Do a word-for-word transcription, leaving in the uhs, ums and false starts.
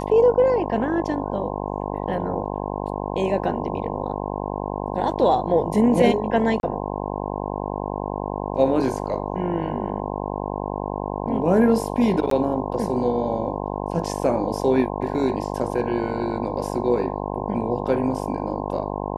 スピードぐらいかな、ちゃんと、あの、映画館で見るのは。だからあとはもう全然行かないかも。あ、マジっすか。うん。ワイルドスピードはなんかその、サチさんをそういう風にさせるのがすごい僕もわかりますね。なんか